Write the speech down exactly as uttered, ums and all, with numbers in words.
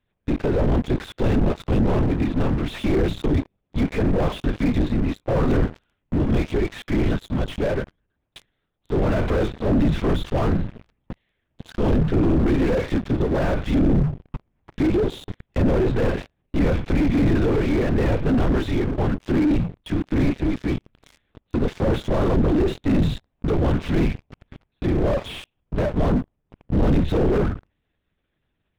because I want to explain what's going on with these numbers here, so you can watch the videos in this order. It will make your experience much better. So when I press on this first one, it's going to redirect you to the lab view videos. And notice that you have three videos over here, and they have the numbers here, one, three, two, three, three, three. So the first one on the list is the one, three. So you watch that one. When it's over,